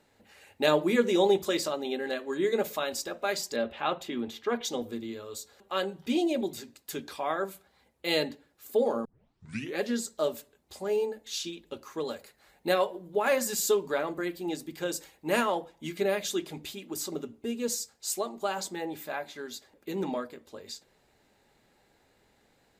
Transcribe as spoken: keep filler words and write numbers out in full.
Now, we are the only place on the internet where you're going to find step-by-step how-to instructional videos on being able to, to carve and form the edges of plain sheet acrylic. Now, why is this so groundbreaking is because now you can actually compete with some of the biggest slump glass manufacturers in the marketplace.